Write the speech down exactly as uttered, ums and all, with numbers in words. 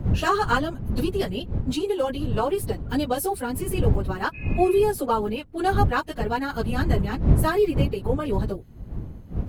શાહ આલમ દ્વિતીયને જીન લોડી લોરિસ્ટન અને બસો ફ્રાન્સીસી લોકો દ્વારા પૂર્વીય સુબાઓને પુનઃ પ્રાપ્ત કરવાના અભિયાન દરમિયાન સારી રીતે ટેકો મળ્યો હતો.